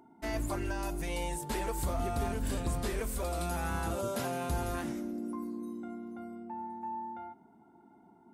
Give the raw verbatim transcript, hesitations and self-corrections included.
For love is beautiful, beautiful. It's beautiful.